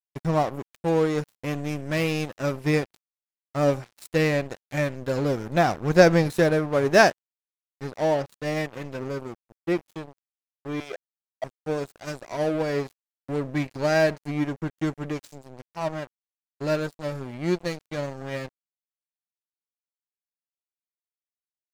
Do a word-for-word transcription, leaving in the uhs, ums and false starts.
to come out victorious in the main event of Stand and Deliver. Now, with that being said, everybody, that is all Stand and Deliver predictions. We, of course, as always, would be glad for you to put your predictions in the comments. Let us know who you think is going to win.